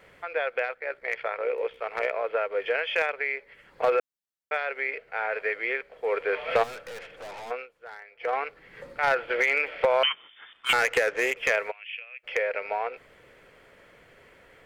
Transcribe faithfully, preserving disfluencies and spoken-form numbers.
در برخی از محورهای استانهای آذربایجان شرقی، آذربایجان غربی، اردبیل، کردستان، اصفهان، زنجان، قزوین، فارس مرکزی، کرمانشاه، کرمان